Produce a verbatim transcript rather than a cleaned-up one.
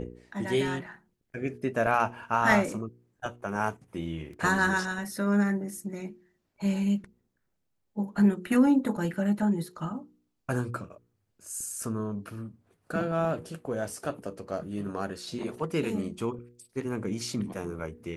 あで、原因ららら。探ってたら、ああ、そはい。の、だったなっていう感じでした。ああ、そうなんですね。へえ、お、あの、病院とか行かれたんですか？あ、なんか、その、物価が結構安かったとかいうのもあるし、ホテルにええ、常駐してるなんか医師みたいのがいて、